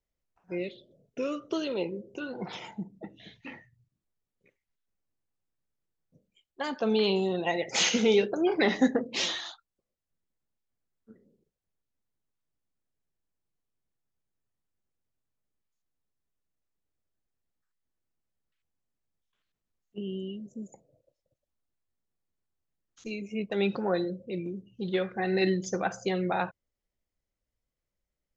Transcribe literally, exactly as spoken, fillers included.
A ver, tú, tú dime, tú. Ah, también, ah, ya. Yo también. Sí, sí, sí, sí, también como el, el, el Johann, el Sebastián Bach.